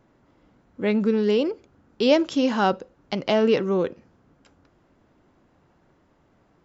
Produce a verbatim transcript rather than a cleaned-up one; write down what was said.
Rangoon Lane A M K Hub and Elliot Road